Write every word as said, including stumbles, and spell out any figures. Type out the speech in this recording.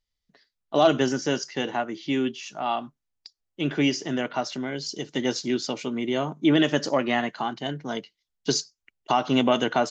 a lot of businesses could have a huge um, increase in their customers if they just use social media, even if it's organic content, like just talking about their customers.